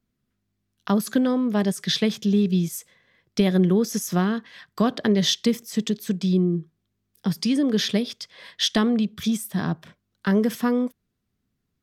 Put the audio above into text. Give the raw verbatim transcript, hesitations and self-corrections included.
Ausgenommen war das Geschlecht Levis, deren Los es war, Gott an der Stiftshütte zu dienen. Aus diesem Geschlecht stammen die Priester ab, angefangen